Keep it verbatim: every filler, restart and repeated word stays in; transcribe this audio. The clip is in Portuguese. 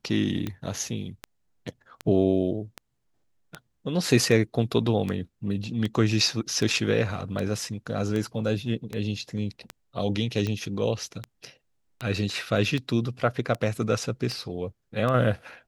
que, assim, o... Eu não sei se é com todo homem, me, me corrija se se eu estiver errado, mas assim, às vezes quando a gente, a gente tem alguém que a gente gosta, a gente faz de tudo pra ficar perto dessa pessoa. É, uma-